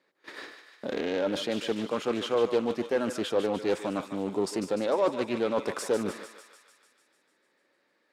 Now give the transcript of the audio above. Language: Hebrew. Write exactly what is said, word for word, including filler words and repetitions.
אנשים שבמקום שלא לשאול אותי על מולטי טננסי, שואלים אותי איפה אנחנו גורסים את הניירות, וגיליונות אקסל